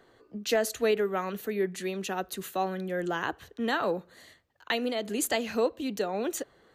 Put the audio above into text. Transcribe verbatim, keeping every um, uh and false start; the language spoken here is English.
just wait around for your dream job to fall in your lap. No. I mean, at least I hope you don't.